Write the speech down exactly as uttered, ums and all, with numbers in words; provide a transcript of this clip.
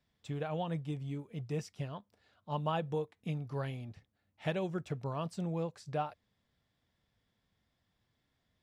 Dude, I want to give you a discount on my book, Ingrained. Head over to bronson wilkes dot com.